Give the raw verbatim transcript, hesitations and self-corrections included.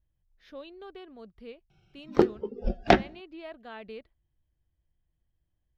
সৈন্যদের মধ্যে তিনজন গ্রেনেডিয়ার গার্ডের